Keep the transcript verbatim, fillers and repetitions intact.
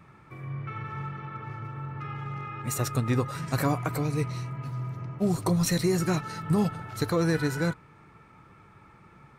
Está escondido. Acaba, acaba de... Uh, ¿cómo se arriesga? No, se acaba de arriesgar.